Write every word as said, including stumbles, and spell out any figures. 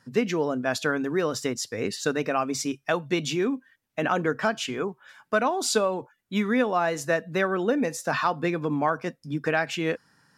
individual investor in the real estate space. So they could obviously outbid you and undercut you. But also you realize that there were limits to how big of a market you could actually